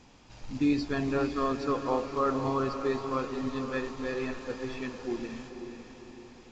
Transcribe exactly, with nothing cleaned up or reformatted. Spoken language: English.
These vendors also offered more space for engine periphery and efficient cooling.